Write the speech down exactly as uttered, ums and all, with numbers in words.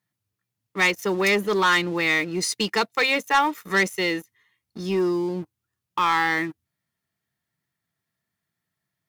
right? So where's the line where you speak up for yourself versus you are